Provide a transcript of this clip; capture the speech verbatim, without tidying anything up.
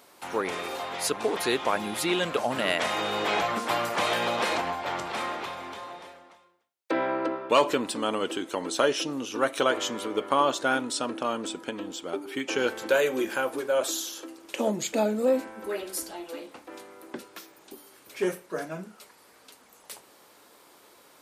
Free. Supported by New Zealand On Air. Welcome to Manawatu Conversations, recollections of the past and sometimes opinions about the future. Today we have with us Tom Stoneley, Gwen Stoneley, Jeff Brennan,